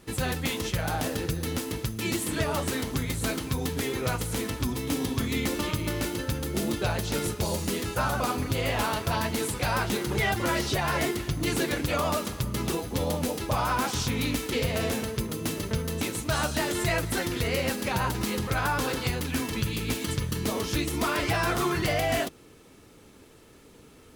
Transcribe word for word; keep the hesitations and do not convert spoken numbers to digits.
За печаль и слезы высохнут и расцветут улыбки. Удача вспомнит обо мне, она не скажет мне прощай, не завернет другому по ошибке. Тесна для сердца клетка, и права нет любить, но жизнь моя рулет.